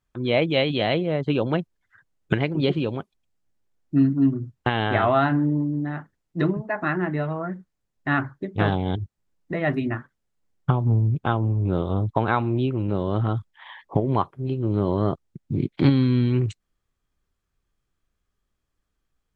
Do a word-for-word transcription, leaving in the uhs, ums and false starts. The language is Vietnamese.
dễ dễ dễ ờ, sử dụng ấy, mình thấy cũng dễ sử dụng á. Ừ, ừ. Kiểu à, ờ, đúng đáp án là được thôi. Nào tiếp tục. à Đây là gì nào? ong ong ngựa, con ong với con ngựa hả? Hổ mật với con ngựa. Ừm,